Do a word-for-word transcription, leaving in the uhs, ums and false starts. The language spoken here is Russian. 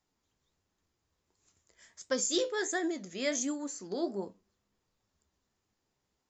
спасибо за медвежью услугу